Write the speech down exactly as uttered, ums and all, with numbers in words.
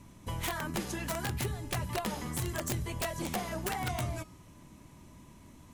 한 빛을 걸어 큰 각오 쓰러질 때까지 해외